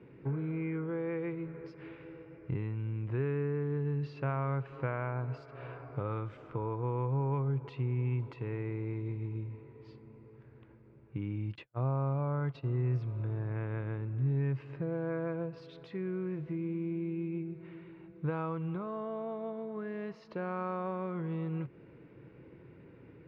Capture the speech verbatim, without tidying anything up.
We raise in this our fast of forty days. Each art is manifest to thee. Thou knowest our infirmity.